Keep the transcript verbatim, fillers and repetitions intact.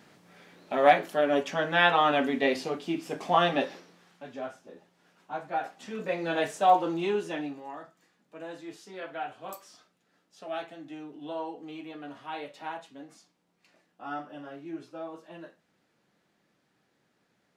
All right, Fred, I turn that on every day so it keeps the climate adjusted. I've got tubing that I seldom use anymore, but as you see, I've got hooks so I can do low, medium, and high attachments, um, and I use those. And